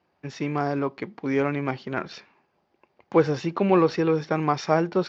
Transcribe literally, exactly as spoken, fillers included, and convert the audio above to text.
encima de lo que pudieron imaginarse. Pues así como los cielos están más altos